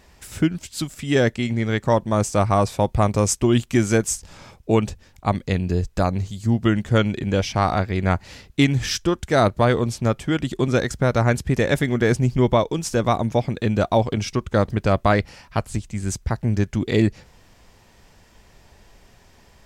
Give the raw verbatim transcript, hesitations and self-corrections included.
fünf zu vier gegen den Rekordmeister H S V Panthers durchgesetzt und am Ende dann jubeln können in der Schaar Arena in Stuttgart. Bei uns natürlich unser Experte Heinz-Peter Effing, und der ist nicht nur bei uns, der war am Wochenende auch in Stuttgart mit dabei, hat sich dieses packende Duell